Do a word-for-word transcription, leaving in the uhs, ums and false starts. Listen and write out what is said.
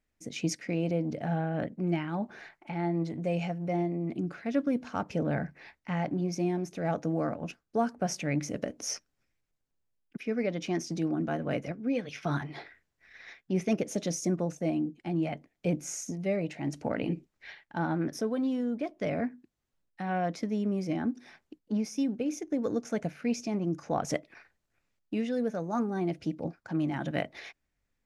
that she's created uh, now, and they have been incredibly popular at museums throughout the world. Blockbuster exhibits. If you ever get a chance to do one, by the way, they're really fun. You think it's such a simple thing, and yet it's very transporting. Um, so when you get there uh, to the museum, you see basically what looks like a freestanding closet, usually with a long line of people coming out of it.